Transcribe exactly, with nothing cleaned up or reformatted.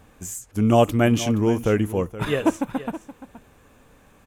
Do not mention Rule thirty-four. Yes, yes.